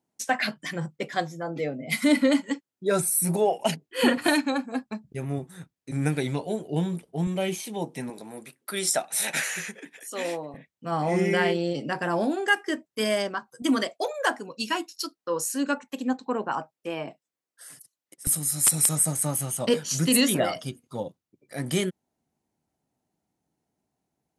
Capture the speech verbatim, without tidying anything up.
したかったなって感じなんだよね。いや、すご。いや、もう、なんか今、オンオン音大志望っていうのがもうびっくりした。そう。まあ、音へえ。大、だから音楽って、ま、でもね、音楽も意外とちょっと数学的なところがあって。そうそうそうそうそうそうそうそう。え、知ってる？物理がそれ。結構、あ、げん